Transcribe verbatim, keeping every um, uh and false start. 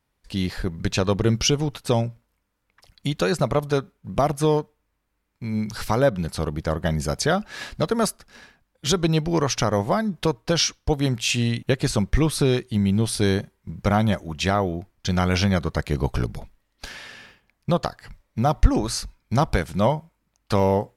bycia dobrym przywódcą. I to jest naprawdę bardzo chwalebne, co robi ta organizacja. Natomiast żeby nie było rozczarowań, to też powiem Ci, jakie są plusy i minusy brania udziału czy należenia do takiego klubu. No tak, na plus na pewno to